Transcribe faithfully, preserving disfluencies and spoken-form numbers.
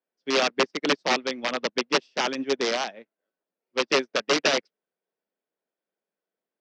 We are basically solving one of the biggest challenge with A I, which is the data.